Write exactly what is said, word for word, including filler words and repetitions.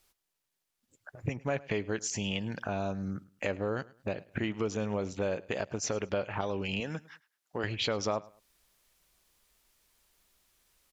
I think my favorite scene um, ever that Creed was in was the the episode about Halloween, where he shows up.